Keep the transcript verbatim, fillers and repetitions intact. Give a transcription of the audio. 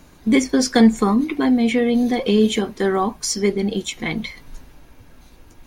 This was confirmed by measuring the age of the rocks within each bend.